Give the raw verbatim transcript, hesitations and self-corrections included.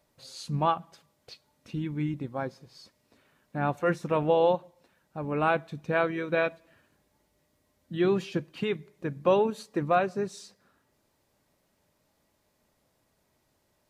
smart T V devices. Now, first of all, I would like to tell you that you should keep the both devices